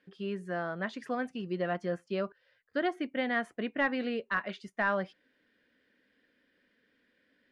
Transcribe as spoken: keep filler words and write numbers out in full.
z našich slovenských vydavateľstiev, ktoré si pre nás pripravili a ešte stále